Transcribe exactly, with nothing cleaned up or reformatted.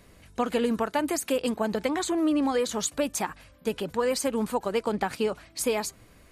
Porque lo importante es que en cuanto tengas un mínimo de sospecha de que puede ser un foco de contagio, seas